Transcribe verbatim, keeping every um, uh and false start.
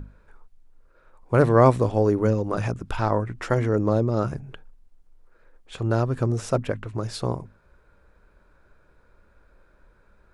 Whatever of the holy realm I had the power to treasure in my mind shall now become the subject of my song.